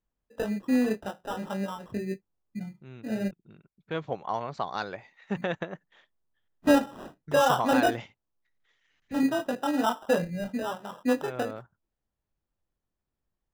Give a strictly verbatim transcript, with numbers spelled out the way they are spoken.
เป็นพืชกับการทำลายพืชนะ อืม เอ อื อ ม อืม เพื่อนผมเอาทั้ง สอง อันเลย ก็ มี ก็ สอง มัน อัน ก็ เลย มันก็จะต้องรับผลนะ เนาะ มัน เก็จะ ออ